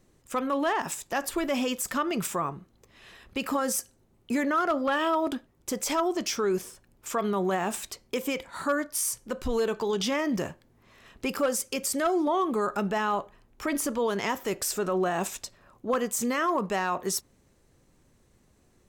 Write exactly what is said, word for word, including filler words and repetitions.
from the left. That's where the hate's coming from. Because you're not allowed to tell the truth from the left if it hurts the political agenda. Because it's no longer about principle and ethics for the left. What it's now about is